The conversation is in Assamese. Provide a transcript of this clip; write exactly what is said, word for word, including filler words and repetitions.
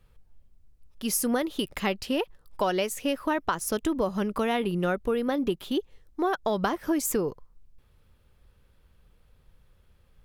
কিছুমান শিক্ষাৰ্থীয়ে কলেজ শেষ হোৱাৰ পাছতো বহন কৰা ঋণৰ পৰিমাণ দেখি মই অবাক হৈছোঁ।